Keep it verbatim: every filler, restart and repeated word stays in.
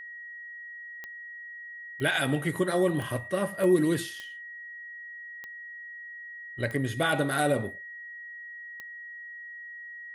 لا، ممكن يكون اول ما حطها في اول وش، لكن مش بعد ما قلبه.